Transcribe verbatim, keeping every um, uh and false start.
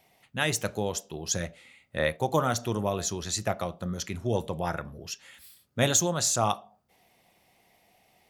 Näistä koostuu se kokonaisturvallisuus ja sitä kautta myöskin huoltovarmuus. Meillä Suomessa